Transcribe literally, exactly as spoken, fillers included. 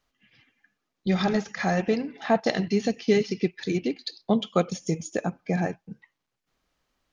Johannes Calvin hatte an dieser Kirche gepredigt und Gottesdienste abgehalten.